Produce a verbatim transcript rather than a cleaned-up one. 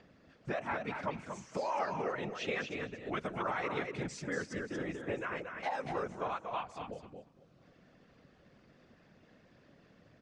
that have become far more enchanted with a variety of conspiracy theories than I ever thought possible.